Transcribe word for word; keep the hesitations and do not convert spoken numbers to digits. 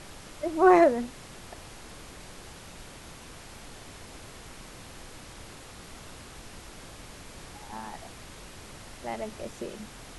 Se puede. Claro, claro que sí.